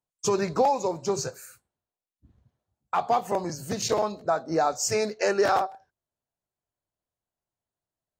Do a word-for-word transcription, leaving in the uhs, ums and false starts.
So the goals of Joseph, apart from his vision that he had seen earlier